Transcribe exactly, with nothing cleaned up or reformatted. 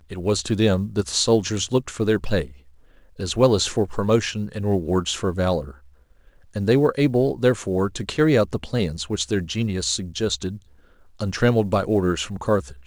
It was to them that the soldiers looked for their pay, as well as for promotion and rewards for valor, and they were able, therefore, to carry out the plans which their genius suggested, untrammeled by orders from Carthage.